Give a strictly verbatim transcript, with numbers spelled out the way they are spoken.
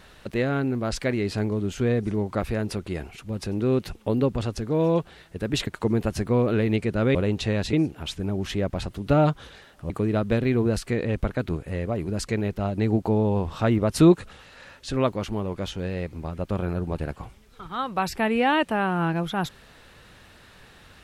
Batean, Baskaria izango duzue Bilboko kafean txokian. Supatzen dut, ondo pasatzeko eta pixkak komentatzeko lehenik eta behin. Oraintxe hasin, aste nagusia pasatuta, horiko dira berriro udazke, eh, parkatu, eh, bai, udazken eta neguko jai batzuk, zer nolako asmoa daukazu eh, ba, datorren larun baterako. Aha, Baskaria eta gauza asko.